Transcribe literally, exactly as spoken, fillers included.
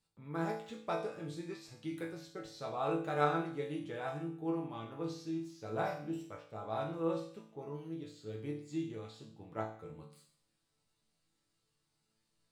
مہک چھِ پتہٕ أمۍ سٕنٛدِس حٔقیٖقتس پٮ۪ٹھ سوال کران ییٚلہِ جیاہن کوٚر مانوس سۭتۍ صلح یُس پچھتاوان ٲس تہٕ کوٚرُن یہِ ثٲبت زِ یہِ ٲسٕکھ گمراہ کٔرمٕژ۔